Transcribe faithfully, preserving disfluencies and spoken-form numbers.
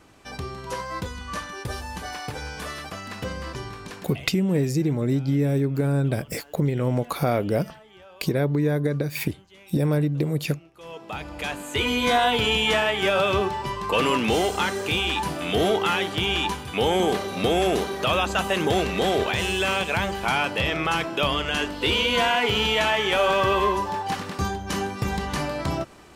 Ku ttiimu eziri mu liigi ya Uganda ekkumi n'omukaaga, kiraabu ya Gaddafi yamalidde mu kya con un mu aquí, mu allí, mu, mu, todas hacen mu, mu en la granja de McDonald's, I A I O